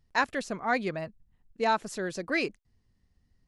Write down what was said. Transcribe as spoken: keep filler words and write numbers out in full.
After some argument, the officers agreed.